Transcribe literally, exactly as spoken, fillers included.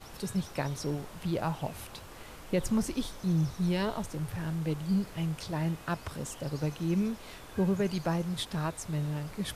das nicht ganz so wie erhofft. Jetzt muss ich Ihnen hier aus dem fernen Berlin einen kleinen Abriss darüber geben, worüber die beiden Staatsmänner gesprochen